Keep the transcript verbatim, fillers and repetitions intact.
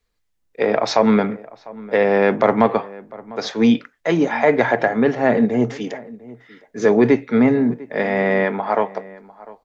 آه، أصمم، آه، برمجة، تسويق، أي حاجة هتعملها إن هي تفيدك، زودت من آه، مهاراتك.